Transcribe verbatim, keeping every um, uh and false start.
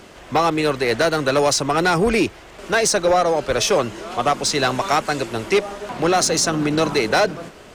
Mga minor de edad ang dalawa sa mga nahuli na isagawa raw ang operasyon matapos silang makatanggap ng tip mula sa isang minor de edad